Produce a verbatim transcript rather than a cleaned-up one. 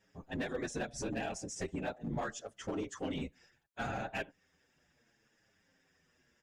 I never miss an episode now since taking it up in March of twenty twenty. Uh, at